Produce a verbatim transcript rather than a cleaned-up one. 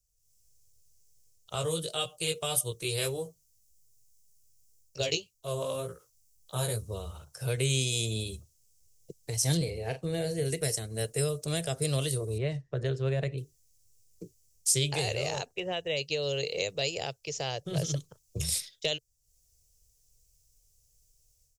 हर रोज आपके पास होती है वो। घड़ी। और अरे वाह, घड़ी। पहचान लिया यार, तुम्हें वैसे जल्दी पहचान जाते हो, तुम्हें काफी नॉलेज हो गई है पजल्स वगैरह की, सीख गए अरे हो। आपके साथ रह के और ए भाई आपके साथ बस। चलो